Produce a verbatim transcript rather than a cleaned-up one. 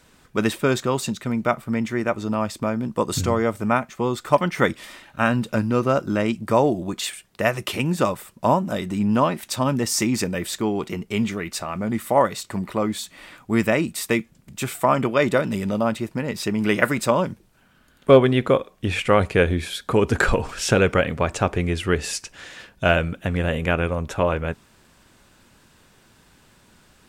with his first goal since coming back from injury. That was a nice moment. But the story mm. of the match was Coventry and another late goal, which they're the kings of, aren't they? The ninth time this season they've scored in injury time. Only Forest come close with eight. They just find a way, don't they, in the ninetieth minute, seemingly every time. Well, when you've got your striker who scored the goal celebrating by tapping his wrist, um, emulating added on time,